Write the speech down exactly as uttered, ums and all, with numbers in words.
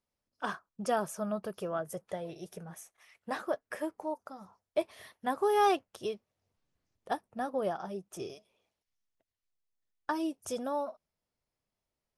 あ、じゃあその時は絶対行きます。名古屋、空港か。え、名古屋駅、あ、名古屋、愛知。愛知の